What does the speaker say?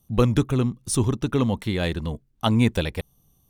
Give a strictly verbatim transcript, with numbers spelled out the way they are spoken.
ബന്ധുക്കളും സുഹൃത്തുക്കളുമൊക്കെയായിരുന്നു അങ്ങേത്തലയ്ക്കൽ